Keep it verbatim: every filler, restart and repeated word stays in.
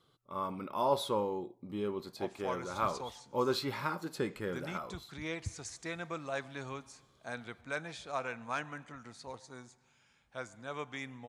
um, and also be able to take care of the house? Resources. Or does she have to take care the of the house? The need to create sustainable livelihoods and replenish our environmental resources has never been more